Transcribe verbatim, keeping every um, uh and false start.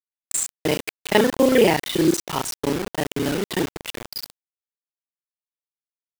Make chemical reactions possible at low temperatures.